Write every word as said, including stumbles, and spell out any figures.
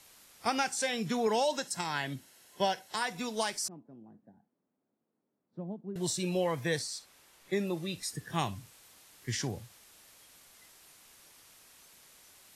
I'm not saying do it all the time, but I do like something like that. So hopefully we'll see more of this in the weeks to come, for sure.